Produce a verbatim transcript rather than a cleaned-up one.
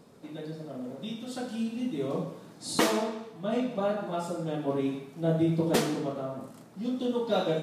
Tingnan nyo sa camera. Dito sa gilid yun. So, may bad muscle memory na dito kayo tumatama. Yung tunog kagad.